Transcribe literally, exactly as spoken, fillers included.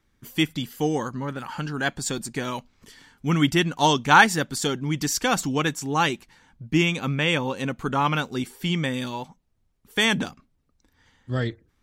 fifty-four, more than one hundred episodes ago, when we did an all guys episode and we discussed what it's like being a male in a predominantly female fandom. Right.